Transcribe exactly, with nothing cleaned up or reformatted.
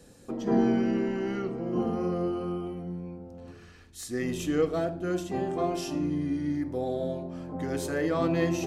Sécherat de chirachibon, que c'est en échec.